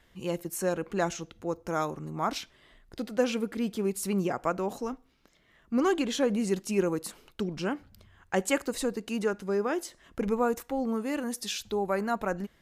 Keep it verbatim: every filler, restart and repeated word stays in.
и офицеры пляшут под траурный марш. Кто-то даже выкрикивает «свинья подохла». Многие решают дезертировать тут же, а те, кто все-таки идет воевать, пребывают в полной уверенности, что война продлится